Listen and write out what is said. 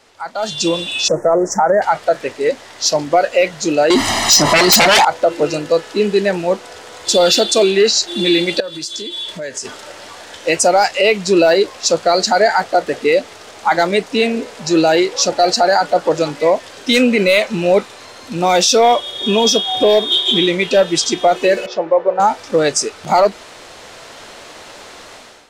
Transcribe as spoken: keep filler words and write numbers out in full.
আঠাশ জুন সকাল সাড়ে আটটা থেকে সোমবার এক জুলাই সকাল সাড়ে আটটা পর্যন্ত তিন দিনে মোট ছয়শো চল্লিশ মিলিমিটার বৃষ্টি হয়েছে। এছাড়া এক জুলাই সকাল সাড়ে আটটা থেকে আগামী তিন জুলাই সকাল সাড়ে আটটা পর্যন্ত তিন দিনে মোট নয়শো উনসত্তর মিলিমিটার বৃষ্টিপাতের সম্ভাবনা রয়েছে। ভারত